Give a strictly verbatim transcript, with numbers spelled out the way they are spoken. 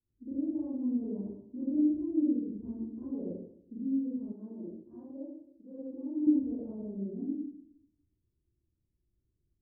बे बारमण्डला मोदोमफ्रु मुलि बिफां आरो गिहि हाबनानै आरो गोरोबनाय मोन्थोर आवरायनायजों